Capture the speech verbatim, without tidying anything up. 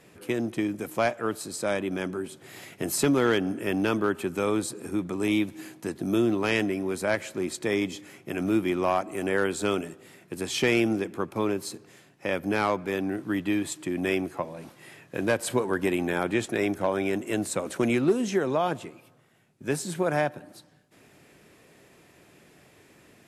akin to the Flat Earth Society members and similar in, in number to those who believe that the moon landing was actually staged in a movie lot in Arizona. It's a shame that proponents have now been reduced to name-calling. And that's what we're getting now, just name-calling and insults. When you lose your logic, this is what happens.